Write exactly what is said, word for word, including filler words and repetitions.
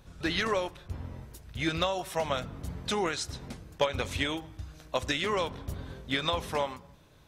The Europe you know from a tourist point of view, of the Europe you know from